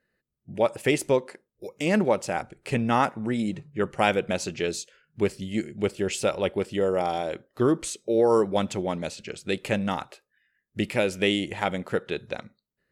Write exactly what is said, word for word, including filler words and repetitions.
what Facebook and WhatsApp cannot read your private messages with you, with your, like with your uh, groups or one-to-one messages. They cannot, because they have encrypted them.